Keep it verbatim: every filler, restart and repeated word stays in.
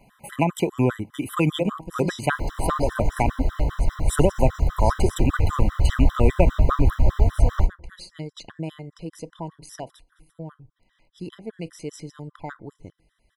năm triệu người bị phơi nhiễm với bệnh dại do động vật cắn. Số động vật có triệu chứng thường chiếm tới gần bảy mươi phần trăm. Man takes upon himself to perform. He ever mixes his own part with it.